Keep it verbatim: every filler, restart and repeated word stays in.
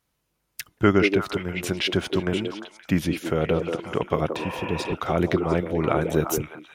Bürgerstiftungen sind Stiftungen, die sich fördernd und operativ für das lokale Gemeinwohl einsetzen.